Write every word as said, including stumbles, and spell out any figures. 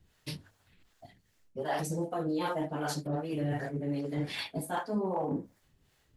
di darsi compagnia per farla sopravvivere praticamente. È stato